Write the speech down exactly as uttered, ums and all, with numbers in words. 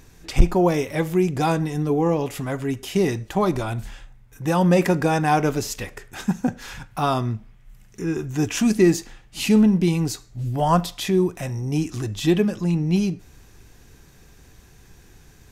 take away every gun in the world from every kid, toy gun, they'll make a gun out of a stick. um, the truth is, human beings want to and need, legitimately need